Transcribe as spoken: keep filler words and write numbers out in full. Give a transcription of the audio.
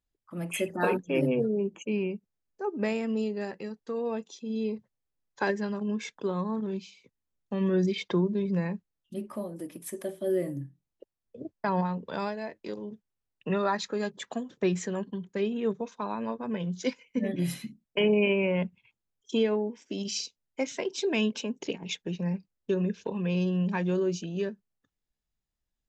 Como é que você tá, Oi, amiga? gente. Tô bem, amiga. Eu tô aqui fazendo alguns planos com meus estudos, né? Me conta, o que que você tá fazendo? Então, agora eu, eu acho que eu já te contei. Se eu não contei, eu vou falar novamente. Hum. É, que eu fiz recentemente, entre aspas, né? Eu me formei em radiologia